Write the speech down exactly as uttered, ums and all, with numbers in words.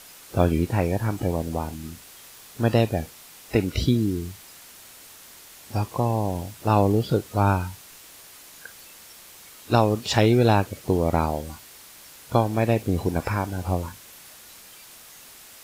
ตอนอยู่ที่ไทยก็ทำไปวันๆไม่ได้แบบเต็มที่แล้วก็เรารู้สึกว่าเราใช้เวลากับตัวเราก็ไม่ได้มีคุณภาพมากเท่าไหร่